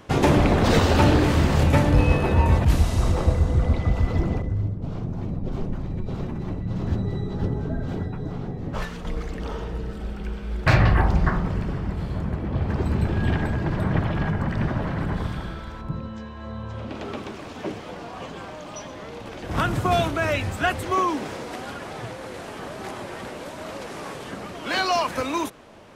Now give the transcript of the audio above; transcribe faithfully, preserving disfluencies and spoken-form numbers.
Unfold, mates! Let's move! Lay off the loose...